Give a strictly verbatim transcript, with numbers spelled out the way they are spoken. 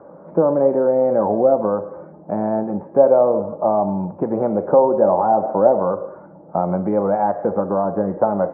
exterminator in or whoever, and instead of um, giving him the code that I'll have forever um, and be able to access our garage anytime I